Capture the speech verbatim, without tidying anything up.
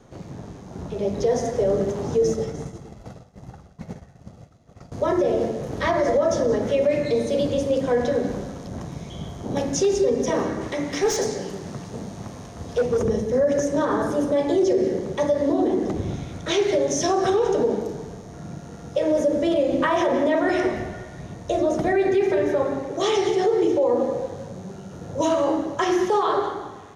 and I just felt useless. One day, I was watching my favorite and silly Disney cartoon. My cheeks went down unconsciously. It was my first smile since my injury. At that moment, I felt so comfortable. It was a feeling I had never had. It was very different from what I felt before. Wow, I thought